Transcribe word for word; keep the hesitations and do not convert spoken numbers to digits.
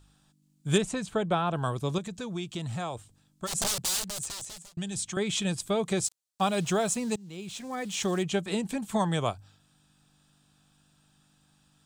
This is Fred Bodimer with a look at the week in health. President Biden says his administration is focused on addressing the nationwide shortage of infant formula.